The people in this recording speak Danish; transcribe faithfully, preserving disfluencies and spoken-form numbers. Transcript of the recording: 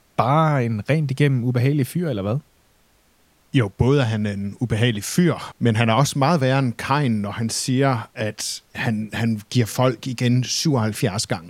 bare en rent igennem ubehagelig fyr, eller hvad? Jo, både er han en ubehagelig fyr, men han er også meget værre end Kain, når han siger, at han, han giver folk igen syvoghalvfjerds gange.